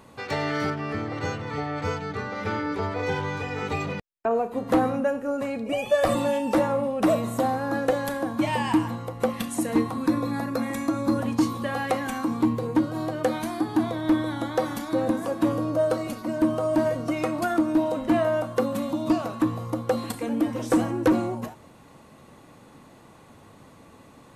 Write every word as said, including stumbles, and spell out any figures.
Kalau ku pandang ke bintang menjauh di sana, ya, saya ku dengar melodi cinta yang menggema. Terasa kembali gelora jiwa mudaku, karena tersentuh